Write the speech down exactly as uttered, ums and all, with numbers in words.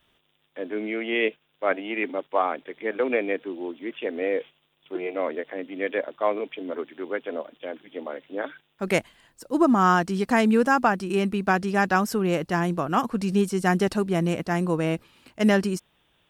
လူမျိုးရေးပါတီတွေမပါတကယ်လုံးနေတဲ့သူကိုရွေးချယ်မဲ့ဆိုရင်တော့ရခိုင်ပြည်နယ်တဲ့အကောင်းဆုံးဖြစ်မှာလို့ဒီလိုပဲကျွန်တော်အကြံပြုချင်ပါတယ်ခင်ဗျာဟုတ်ကဲ့ဥပမာဒီရခိုင်မျိုးသားပါတီ A N P ပါတီကတောင်းဆိုတဲ့အတိုင်းပေါ့နော်အခုဒီနေ့ကြေညာချက်ထုတ်ပြန်တဲ့အတိုင်းကိုပဲ N L D